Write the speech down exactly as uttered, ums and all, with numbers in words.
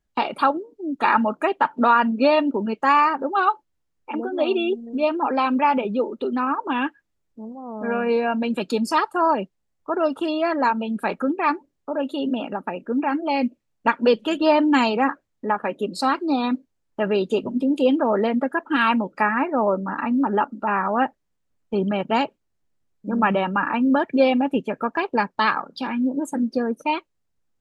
hệ thống, cả một cái tập đoàn game của người ta đúng không? Em cứ Đúng nghĩ đi, rồi, game họ làm ra để dụ tụi nó mà. đúng rồi. Rồi ờ, mình phải kiểm soát thôi. Có đôi khi á, là mình phải cứng rắn, có đôi khi mẹ là phải cứng rắn lên. Đặc biệt cái game này đó là phải kiểm soát nha em. Tại vì chị cũng chứng kiến rồi, lên tới cấp hai một cái rồi mà anh mà lậm vào á thì mệt đấy. Nhưng mà Ừ. để mà anh bớt game á thì chỉ có cách là tạo cho anh những cái sân chơi khác.